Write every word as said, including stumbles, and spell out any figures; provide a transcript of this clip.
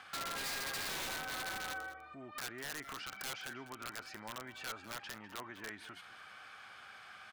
U karijeri košarkaša Ljubodraga Simonovića značajni događaji su